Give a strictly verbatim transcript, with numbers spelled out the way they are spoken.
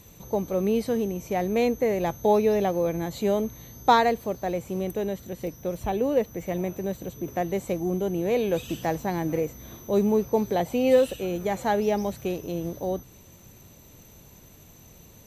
Compromisos inicialmente del apoyo de la gobernación para el fortalecimiento de nuestro sector salud, especialmente nuestro hospital de segundo nivel, el Hospital San Andrés. Hoy muy complacidos, eh, ya sabíamos que en otro